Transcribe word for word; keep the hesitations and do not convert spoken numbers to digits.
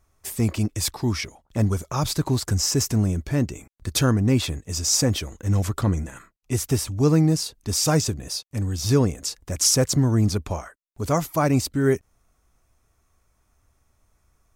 Thinking is crucial, and with obstacles consistently impending, determination is essential in overcoming them. It's this willingness, decisiveness, and resilience that sets Marines apart. With our fighting spirit,